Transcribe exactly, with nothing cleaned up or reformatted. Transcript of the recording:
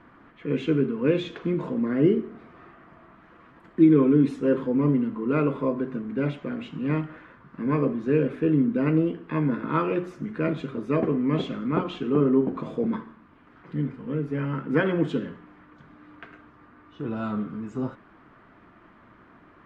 שיושב ודורש, אם חומה היא, אילו עלו ישראל חומה מן הגולה, לא חרב בית המקדש פעם שנייה, אמר רבי זעיר, יפה לימדני עם הארץ, מכאן שחזר בו ממה שאמר, שלא יעלו בו כחומה. הנה, אתה רואה? זה, זה הלימוד שלהם. של המזרח.